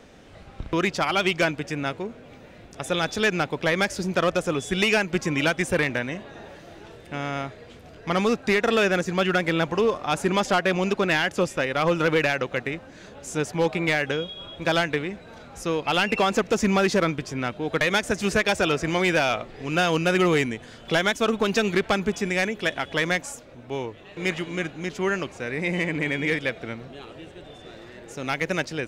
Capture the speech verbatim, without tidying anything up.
Story చాలా వీక్గా అనిపించింది నాకు, అసలు నచ్చలేదు నాకు. క్లైమాక్స్ చూసిన తర్వాత అసలు సిల్లీగా అనిపించింది, ఇలా తీసారేంటని. మనము థియేటర్లో ఏదైనా సినిమా చూడడానికి వెళ్ళినప్పుడు ఆ సినిమా స్టార్ట్ అయ్యే ముందు కొన్ని యాడ్స్ వస్తాయి, రాహుల్ ద్రవిడ్ యాడ్ ఒకటి, స్మోకింగ్ యాడ్, ఇంకా అలాంటివి. సో అలాంటి కాన్సెప్ట్తో సినిమా తీశారనిపించింది నాకు. ఒక క్లైమాక్స్ చూసాక అసలు సినిమా మీద ఉన్న ఉన్నది కూడా పోయింది. క్లైమాక్స్ వరకు కొంచెం గ్రిప్ అనిపించింది కానీ ఆ క్లైమాక్స్ బో మీరు మీరు మీరు చూడండి ఒకసారి, నేను ఎందుకు చెప్తున్నాను. సో నాకైతే నచ్చలేదు.